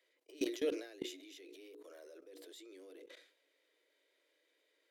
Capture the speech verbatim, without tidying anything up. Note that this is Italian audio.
E il giornale ci dice che con Adalberto Signore